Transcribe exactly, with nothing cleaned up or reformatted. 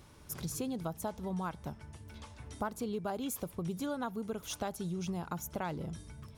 воскресенье двадцатого марта. Партия лейбористов победила на выборах в штате Южная Австралия.